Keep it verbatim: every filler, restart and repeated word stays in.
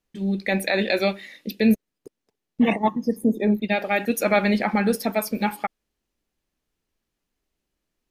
Dude, ganz ehrlich. Also ich bin, da brauche ich jetzt nicht irgendwie da drei Dudes, aber wenn ich auch mal Lust habe, was mit einer Frau